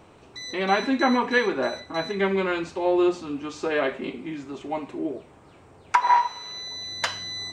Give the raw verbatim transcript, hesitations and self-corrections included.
And I think I'm okay with that. I think I'm going to install this and just say I can't use this one tool.